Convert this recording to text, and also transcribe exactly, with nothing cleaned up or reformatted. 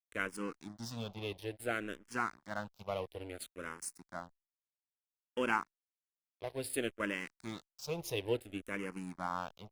caso il disegno di legge Zan già garantiva l'autonomia scolastica. Ora, la questione qual è? Che senza i voti di Italia Viva